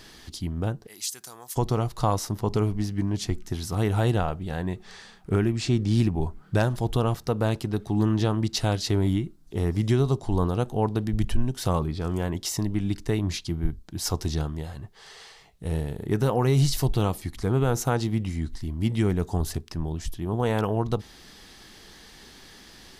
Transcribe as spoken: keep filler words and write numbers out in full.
çekeyim ben. E işte tamam, fotoğraf kalsın, fotoğrafı biz birine çektiririz. Hayır hayır abi, yani öyle bir şey değil bu. Ben fotoğrafta belki de kullanacağım bir çerçeveyi e, videoda da kullanarak orada bir bütünlük sağlayacağım. Yani ikisini birlikteymiş gibi satacağım yani. E, ya da oraya hiç fotoğraf yükleme, ben sadece video yükleyeyim. Video ile konseptimi oluşturayım ama yani orada